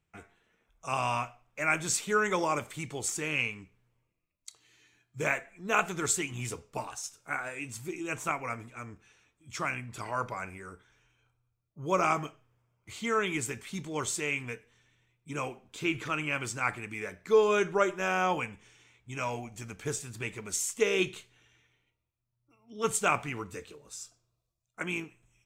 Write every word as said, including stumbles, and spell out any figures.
Uh, and I'm just hearing a lot of people saying that, not that they're saying he's a bust. Uh, it's that's not what I'm I'm trying to harp on here. What I'm hearing is that people are saying that, you know, Cade Cunningham is not going to be that good right now, and, you know, did the Pistons make a mistake? Let's not be ridiculous. I mean,